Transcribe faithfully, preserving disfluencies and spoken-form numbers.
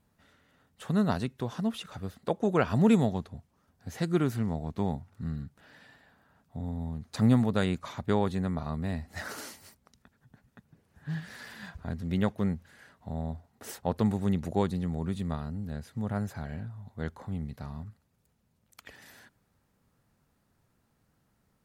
저는 아직도 한없이 가볍습니다. 떡국을 아무리 먹어도 세 그릇을 먹어도 음, 어, 작년보다 이 가벼워지는 마음에 아, 민혁군 어, 어떤 부분이 무거워진지 모르지만 네, 스물한 살 웰컴입니다.